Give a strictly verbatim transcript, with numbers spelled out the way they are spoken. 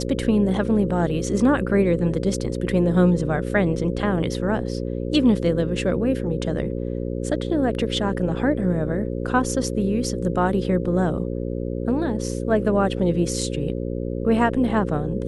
between the heavenly bodies is not greater than the distance between the homes of our friends in town is for us, even if they live a short way from each other. Such an electric shock in the heart, however, costs us the use of the body here below, unless, like the watchman of East Street, we happen to have on